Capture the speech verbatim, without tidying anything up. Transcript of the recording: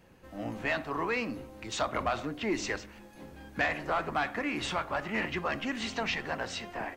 Um vento ruim que sopra más notícias. Mad Dog McCree e sua quadrilha de bandidos estão chegando à cidade.